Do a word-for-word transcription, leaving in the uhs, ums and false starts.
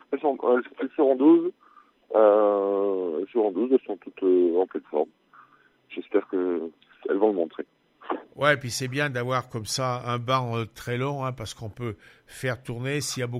Elles sont, elles, elles sont en douze. Euh, elles sont en douze, elles sont toutes euh, en pleine forme. J'espère qu'elles vont le montrer. Ouais, et puis c'est bien d'avoir comme ça un banc euh, très long, hein, parce qu'on peut faire tourner s'il y a beaucoup